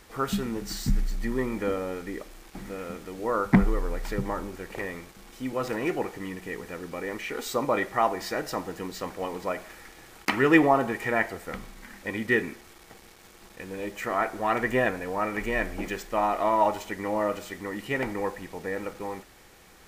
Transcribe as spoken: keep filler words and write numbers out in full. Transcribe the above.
person that's that's doing the the the, the work, or whoever, like say Martin Luther King, he wasn't able to communicate with everybody. I'm sure somebody probably said something to him at some point, was like, really wanted to connect with him, and he didn't. And then they tried, wanted again, and they wanted again. He just thought, oh, I'll just ignore, I'll just ignore. You can't ignore people. They end up going,